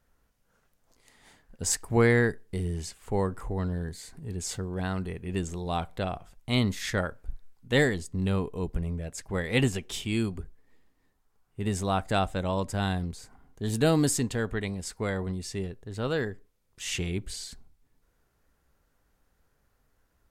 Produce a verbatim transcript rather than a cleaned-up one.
A square is four corners. It is surrounded. It is locked off and sharp. There is no opening that square. It is a cube. It is locked off at all times. There's no misinterpreting a square when you see it. There's other shapes.